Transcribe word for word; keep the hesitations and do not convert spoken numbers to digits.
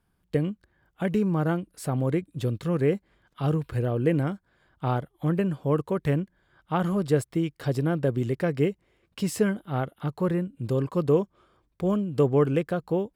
ᱢᱤᱫᱴᱟᱝ ᱟᱹᱰᱤ ᱢᱟᱨᱟᱝ ᱥᱟᱢᱚᱨᱤᱠ ᱡᱚᱱᱛᱨᱚ ᱨᱮ ᱟᱹᱨᱩ ᱯᱷᱮᱨᱟᱣ ᱞᱮᱱᱟ ᱟᱨ ᱚᱸᱰᱮᱱ ᱦᱚᱲ ᱠᱚ ᱴᱷᱮᱱ ᱟᱨᱦᱚᱸ ᱡᱟᱹᱥᱛᱤ ᱠᱷᱟᱡᱱᱟ ᱫᱟᱹᱵᱤ ᱞᱮᱠᱟᱜᱮ ᱠᱤᱥᱟᱹᱬ ᱟᱨ ᱟᱠᱚ ᱨᱮᱱ ᱫᱚᱞ ᱠᱚᱫᱚ ᱯᱳᱱ ᱫᱚᱵᱚᱲ ᱞᱮᱠᱟ ᱠᱚ